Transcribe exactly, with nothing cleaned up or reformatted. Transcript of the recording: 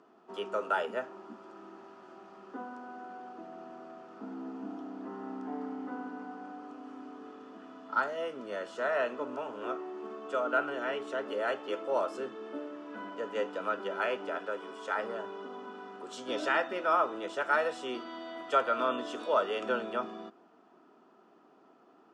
Chuyện tồn tại nhé. Ai nhà sẽ anh có mong á cho đến nơi ấy sẽ chị ấy chị có sư giờ thì cho nó chị ấy chẳng cho dù sai ha của chị nhà sai thế nó của nhà sai cái đó thì cho cho nó chỉ có vậy thôi nhá.